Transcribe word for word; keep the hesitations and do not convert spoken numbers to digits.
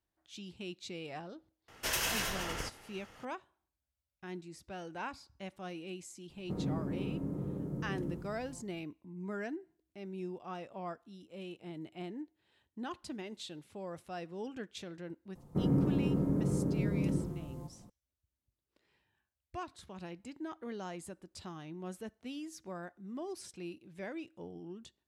G H A L, as well as Fiachra, and you spell that F I A C H R A, and the girl's name Muireann, M U I R E A N N, not to mention four or five older children with equally mysterious names. But what I did not realise at the time was that these were mostly very old,